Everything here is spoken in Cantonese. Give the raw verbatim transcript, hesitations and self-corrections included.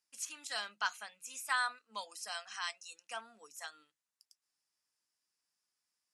簽賬百分之三無上限現金回贈